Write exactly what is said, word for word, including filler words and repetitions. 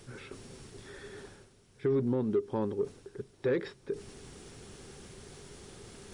Je vous demande de prendre le texte